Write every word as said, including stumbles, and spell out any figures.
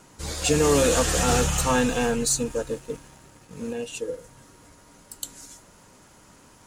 Generally of a kind and sympathetic nature.